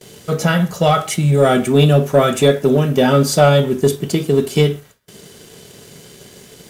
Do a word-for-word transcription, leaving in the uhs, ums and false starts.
So time clock to your Arduino project. The one downside with this particular kit